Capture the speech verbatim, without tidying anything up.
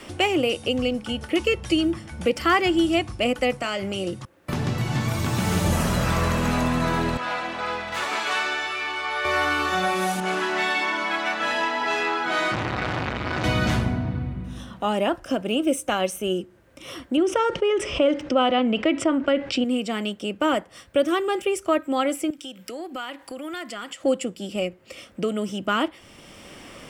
पहले इंग्लैंड की cricket team बिठा रही है बेहतर तालमेल। और अब खबरें विस्तार से। न्यू साउथ वेल्स हेल्थ द्वारा निकट संपर्क चिन्हे जाने के बाद प्रधानमंत्री स्कॉट मॉरिसन की दो बार कोरोना जांच हो चुकी है। दोनों ही बार